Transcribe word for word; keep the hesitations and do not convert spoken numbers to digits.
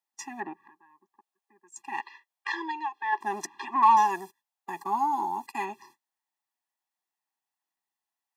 activity for them to see this cat coming up at them to give them a hug. Like, oh, okay.